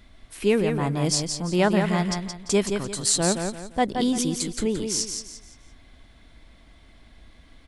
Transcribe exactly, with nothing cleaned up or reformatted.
Fiery man is, on the other hand, difficult to serve, but easy to please.